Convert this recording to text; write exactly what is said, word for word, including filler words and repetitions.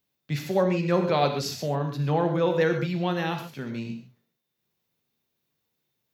Before me no God was formed, nor will there be one after me.